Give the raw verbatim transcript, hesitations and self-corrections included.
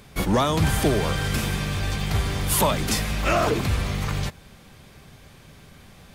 Round four. Fight.